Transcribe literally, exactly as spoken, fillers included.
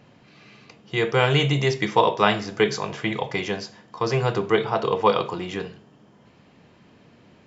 He apparently did this before applying his brakes on three occasions, causing her to brake hard to avoid a collision.